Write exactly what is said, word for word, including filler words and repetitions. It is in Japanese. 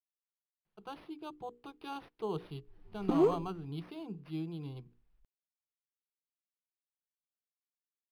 私がポッドキャストを知ったのは、まずにせんじゅうにねんに